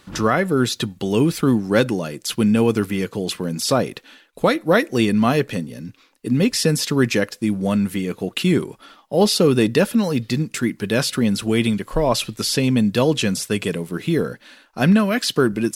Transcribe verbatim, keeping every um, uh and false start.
drivers to blow through red lights when no other vehicles were in sight. Quite rightly, in my opinion. It makes sense to reject the one-vehicle queue. Also, they definitely didn't treat pedestrians waiting to cross with the same indulgence they get over here. I'm no expert, but it